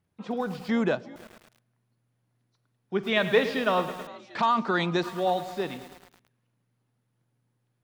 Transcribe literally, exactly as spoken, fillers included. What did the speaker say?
towards Judah with the ambition of conquering this walled city.